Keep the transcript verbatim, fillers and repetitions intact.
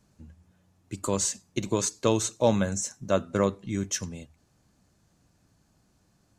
Because it was those omens that brought you to me.